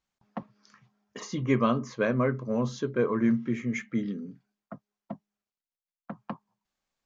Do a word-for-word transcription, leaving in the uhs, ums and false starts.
Sie gewann zweimal Bronze bei Olympischen Spielen.